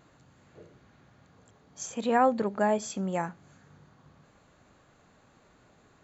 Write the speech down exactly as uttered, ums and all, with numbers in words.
сериал другая семья